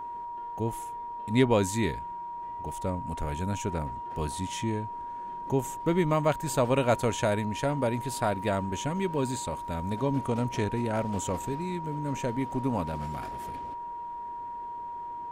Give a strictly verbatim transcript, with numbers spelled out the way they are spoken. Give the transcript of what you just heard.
گفت این یه بازیه. گفتم متوجه نشدم بازی چیه؟ گفت ببین من وقتی سوار قطار شهری میشم برای اینکه سرگرم بشم یه بازی ساختم، نگاه میکنم چهره هر مسافری ببینم شبیه کدوم آدم معروفه.